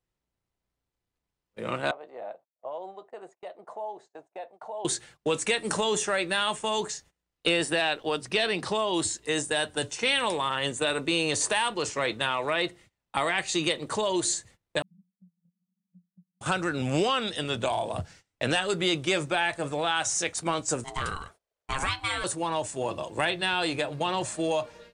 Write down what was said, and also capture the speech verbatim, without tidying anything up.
We don't have it yet. Oh, look at it. It's getting close. It's getting close. What's getting close right now, folks, is that what's getting close is that the channel lines that are being established right now, right, are actually getting close. one hundred and one in the dollar, and that would be a give back of the last six months of the year. Right now it's one oh four, though. Right now you got one oh four.